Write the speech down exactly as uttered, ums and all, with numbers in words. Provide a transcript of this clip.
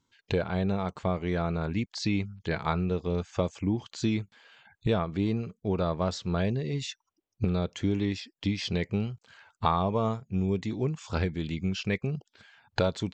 Der eine Aquarianer liebt sie, der andere verflucht sie. Ja, wen oder was meine ich? Natürlich die Schnecken, aber nur die unfreiwilligen Schnecken. Dazu